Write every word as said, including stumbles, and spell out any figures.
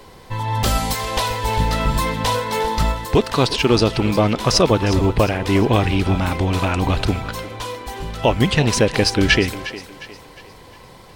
Podcast sorozatunkban a Szabad Európa Rádió archívumából válogatunk. A Müncheni szerkesztőség